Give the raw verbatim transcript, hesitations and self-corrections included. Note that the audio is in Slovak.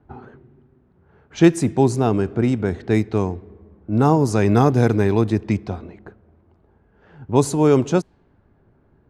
Všetci poznáme príbeh tejto naozaj nádhernej lode Titanic. Vo svojom čase